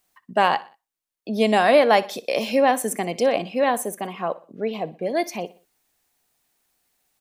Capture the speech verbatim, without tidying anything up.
But, you know, like who else is going to do it? And who else is going to help rehabilitate